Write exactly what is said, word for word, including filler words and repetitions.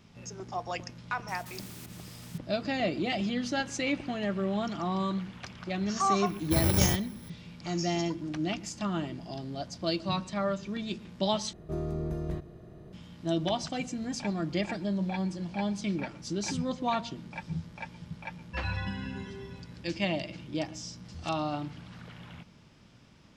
to the public. I'm happy. Okay, yeah, here's that save point, everyone. Um, yeah, I'm gonna save yet again. And then next time on Let's Play Clock Tower three, boss... Now, the boss fights in this one are different than the ones in Haunting Ground, so this is worth watching. Okay, yes. Um...